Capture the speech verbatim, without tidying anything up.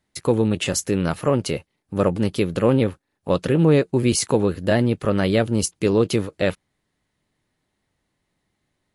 військовими частин на фронті, виробників дронів, отримує у військових дані про наявність пілотів еф